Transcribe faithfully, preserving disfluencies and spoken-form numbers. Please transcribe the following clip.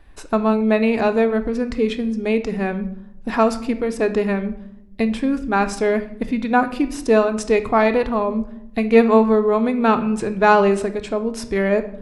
Among many other representations made to him, the housekeeper said to him, "In truth, master, if you do not keep still and stay quiet at home, and give over roaming mountains and valleys like a troubled spirit,